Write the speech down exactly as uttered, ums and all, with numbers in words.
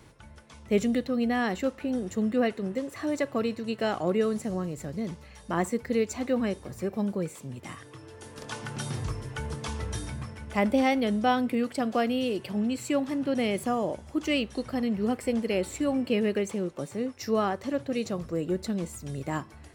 대중교통이나 쇼핑, 종교활동 등 사회적 거리 두기가 어려운 상황에서는 마스크를 착용할 것을 권고했습니다. 단태한 연방교육장관이 격리 수용 한도 내에서 호주에 입국하는 유학생들의 수용 계획을 세울 것을 주와 테러토리 정부에 요청했습니다.